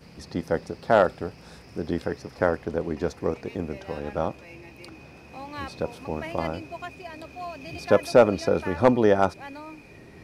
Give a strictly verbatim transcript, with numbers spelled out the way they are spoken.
These defects of character, the defects of character that we just wrote the inventory about in steps four and five. And step seven says we humbly ask